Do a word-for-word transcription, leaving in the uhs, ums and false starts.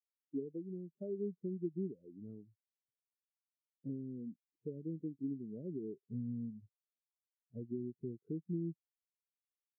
Yeah, but you know, Tyreek tends to do that, you know. And so I didn't think anything of it, and I gave it to Christmas,